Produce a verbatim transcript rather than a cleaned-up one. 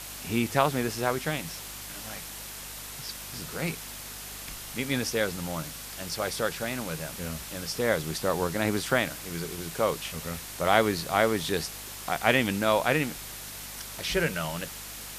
he tells me this is how he trains. And I'm like, this, this is great. Meet me in the stairs in the morning. And so I start training with him yeah. in the stairs. We start working. He was a trainer. He was a, he was a coach. Okay. But I was I was just I, I didn't even know. I didn't. Even, I should have known.